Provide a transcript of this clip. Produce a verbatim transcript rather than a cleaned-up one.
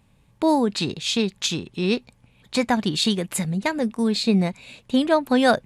不只是纸。这到底是一个怎么样的故事呢？听众朋友